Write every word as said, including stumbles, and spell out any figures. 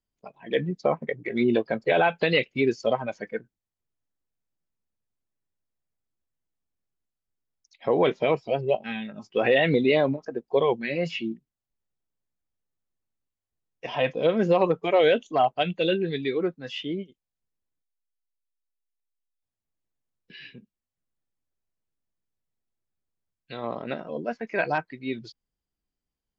فالحاجات دي بصراحه كانت جميله، وكان في العاب تانية كتير الصراحه انا فاكرها. هو الفاول خلاص بقى، اصل هيعمل ايه؟ قام واخد الكرة وماشي. هيتقمص واخد الكرة ويطلع، فانت لازم اللي يقوله تمشيه. اه انا والله فاكر العاب كتير بس.